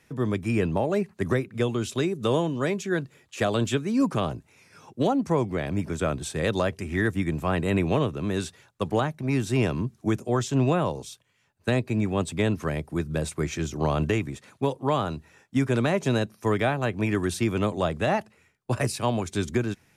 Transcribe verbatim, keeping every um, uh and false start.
Fibber McGee and Molly, The Great Gildersleeve, The Lone Ranger, and Challenge of the Yukon. One program, he goes on to say, I'd like to hear if you can find any one of them, is The Black Museum with Orson Welles. Thanking you once again, Frank, with best wishes, Ron Davies. Well, Ron, you can imagine that for a guy like me to receive a note like that, well, it's almost as good as